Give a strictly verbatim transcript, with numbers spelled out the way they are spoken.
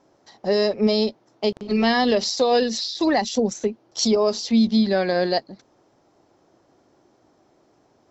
euh, mais également le sol sous la chaussée qui a suivi là, le, le,